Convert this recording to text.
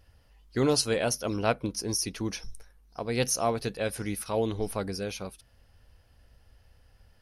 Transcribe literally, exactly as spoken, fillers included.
Jonas war erst am Leibniz-Institut, aber jetzt arbeitet er für die Fraunhofer Gesellschaft.